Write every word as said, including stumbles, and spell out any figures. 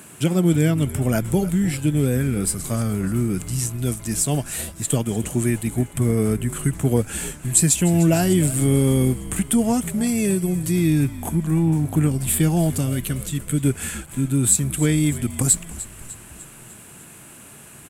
Jardin moderne pour la Bambuche de Noël, ça sera le dix-neuf décembre, histoire de retrouver des groupes euh, du cru pour une session live euh, plutôt rock, mais dans des couleurs, couleurs différentes, hein, avec un petit peu de, de, de synthwave, de post